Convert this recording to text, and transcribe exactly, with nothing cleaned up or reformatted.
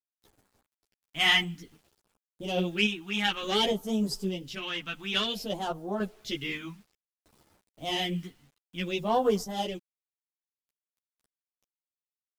And, you know, we, we have a lot of things to enjoy, but we also have work to do. And, you know, we've always had